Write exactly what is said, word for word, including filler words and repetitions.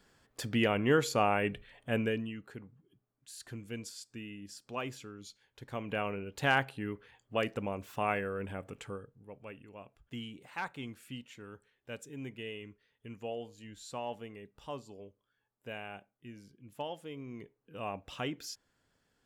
to be on your side, and then you could convince the splicers to come down and attack you, light them on fire, and have the turret light you up. The hacking feature that's in the game involves you solving a puzzle that is involving uh, pipes.